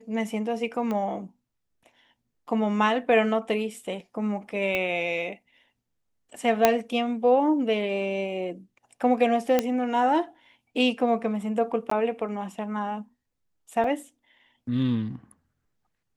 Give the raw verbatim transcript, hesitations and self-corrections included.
me siento así como como mal, pero no triste, como que se va el tiempo de como que no estoy haciendo nada y como que me siento culpable por no hacer nada, ¿sabes? Mm.